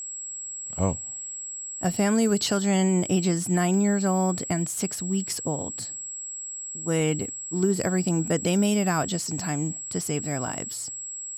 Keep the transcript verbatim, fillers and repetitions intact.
Oh. A family with children ages nine years old and six weeks old would lose everything, but they made it out just in time to save their lives.